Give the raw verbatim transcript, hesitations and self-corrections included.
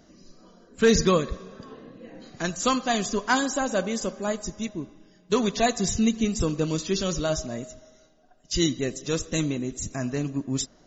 Praise God. And sometimes so answers are being supplied to people. Though we tried to sneak in some demonstrations last night. Che gets just ten minutes and then we will